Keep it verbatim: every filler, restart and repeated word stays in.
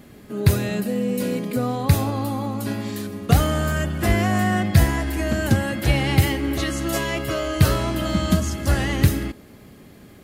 Where they'd gone, but they're back again, just like a long lost friend.